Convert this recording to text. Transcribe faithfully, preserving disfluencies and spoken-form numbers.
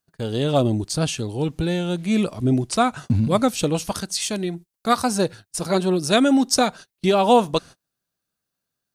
הקריירה הממוצע של רול פלייר רגיל, הממוצע הוא אגב שלוש וחצי שנים. ככה זה, שחקן שלו, זה הממוצע, כי הרוב...